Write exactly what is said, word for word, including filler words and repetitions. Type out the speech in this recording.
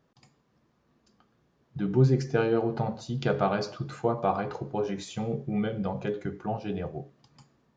De beaux extérieurs authentiques apparaissent toutefois par rétroprojection ou même dans quelques plans généraux.